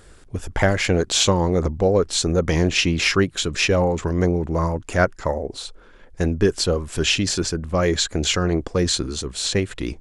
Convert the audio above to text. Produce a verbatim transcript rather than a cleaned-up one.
With the passionate song of the bullets and the banshee shrieks of shells were mingled loud catcalls and bits of facetious advice concerning places of safety.